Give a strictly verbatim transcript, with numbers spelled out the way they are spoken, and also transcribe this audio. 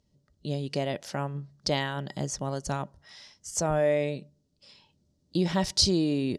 you know, you get it from down as well as up. So you have to